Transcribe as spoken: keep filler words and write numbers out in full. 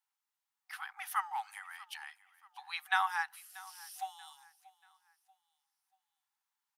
Correct me if I'm wrong here, A J, but we've now had four